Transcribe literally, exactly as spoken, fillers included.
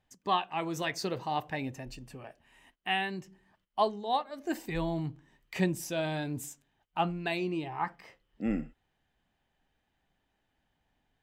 but I was like sort of half paying attention to it. And a lot of the film concerns a maniac mm.